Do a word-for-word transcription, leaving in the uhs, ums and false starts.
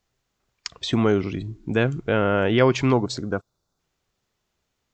всю мою жизнь, да. Э, я очень много всегда